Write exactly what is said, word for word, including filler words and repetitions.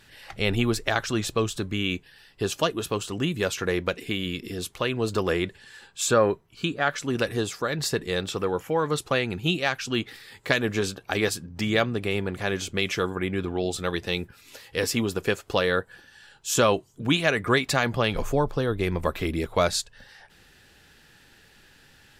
And he was actually supposed to be, his flight was supposed to leave yesterday, but he his plane was delayed. So he actually let his friend sit in. So there were four of us playing, and he actually kind of just, I guess, D M'd the game and kind of just made sure everybody knew the rules and everything, as he was the fifth player. So we had a great time playing a four-player game of Arcadia Quest.